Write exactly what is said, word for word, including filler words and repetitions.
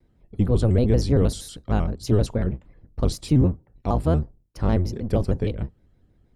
equals omega zero, uh, zero squared plus two alpha times delta theta.